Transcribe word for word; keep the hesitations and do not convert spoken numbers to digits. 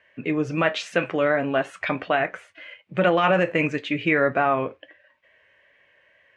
It was much simpler and less complex. But a lot of the things that you hear about